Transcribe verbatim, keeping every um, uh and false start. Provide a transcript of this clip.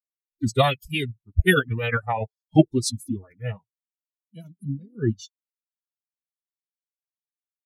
Because God can repair it no matter how hopeless you feel right now. Yeah, in marriage,